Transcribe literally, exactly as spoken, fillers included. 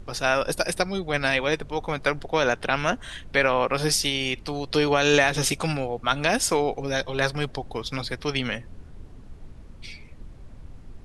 O sea, está, está muy buena. Igual te puedo comentar un poco de la trama, pero no sé si tú, tú igual leas así como mangas o, o, le- o leas muy pocos. No sé, tú dime.